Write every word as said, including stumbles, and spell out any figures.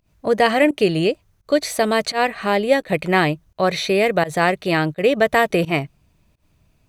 उदाहरण के लिए, कुछ समाचार हालिया घटनाएँ और शेयर बाजार के आंकड़े बताते हैं।